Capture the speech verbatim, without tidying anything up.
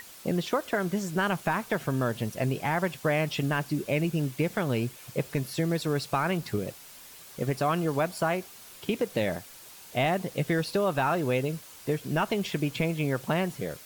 In the short term, this is not a factor for merchants, and the average brand should not do anything differently if consumers are responding to it. If it's on your website, keep it there. And if you're still evaluating, there's nothing should be changing your plans here.